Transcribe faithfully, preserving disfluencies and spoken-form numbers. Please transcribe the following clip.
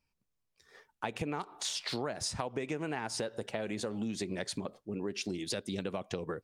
I cannot stress how big of an asset the Coyotes are losing next month when Rich leaves at the end of October.